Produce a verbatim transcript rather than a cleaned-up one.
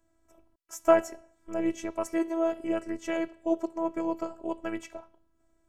Кстати, наличие последнего и отличает опытного пилота от новичка.